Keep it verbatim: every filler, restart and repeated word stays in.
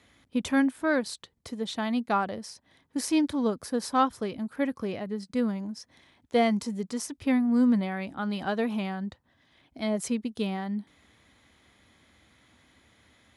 He turned first to the shiny goddess, who seemed to look so softly and critically at his doings, then to the disappearing luminary on the other hand, and as he began,